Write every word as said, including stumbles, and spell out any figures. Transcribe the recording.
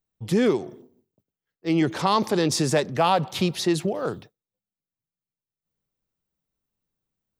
do. And your confidence is that God keeps His word.